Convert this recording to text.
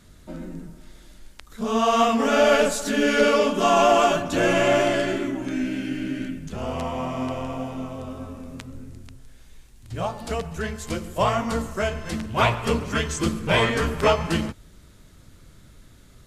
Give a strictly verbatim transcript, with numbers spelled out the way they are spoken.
Comrades, till the day we die. Jakob drinks with Farmer Frederick. Michael drinks with Mayor Frederick.